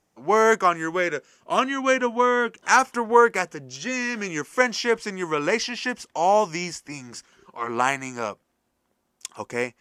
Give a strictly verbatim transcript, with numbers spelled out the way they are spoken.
work, on your way to on your way to work, after work, at the gym, in your friendships, in your relationships, all these things are lining up. Okay?